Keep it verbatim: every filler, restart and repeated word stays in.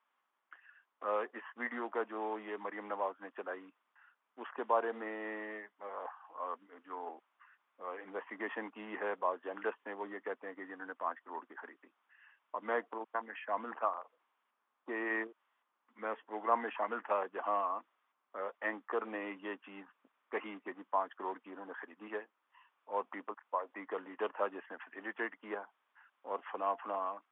इस वीडियो का जो ये मरियम नवाज ने चलाई उसके बारे में जो इन्वेस्टिगेशन की है बाज़ जर्नलिस्ट ने, वो ये कहते हैं कि जिन्होंने पाँच करोड़ की खरीदी। अब मैं एक प्रोग्राम में शामिल था कि मैं उस प्रोग्राम में शामिल था जहां एंकर ने ये चीज़ कही कि जी पाँच करोड़ की इन्होंने खरीदी है और पीपल्स पार्टी का लीडर था जिसने फैसिलिटेट किया और फलां फलां